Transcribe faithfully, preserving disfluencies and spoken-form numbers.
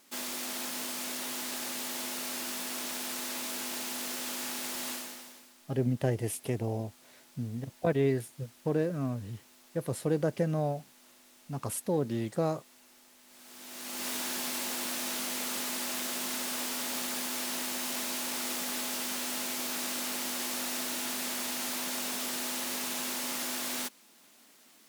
あるみたいですけど、うん、やっぱり、それ、うん、やっぱそれだけの、なんかストーリーが、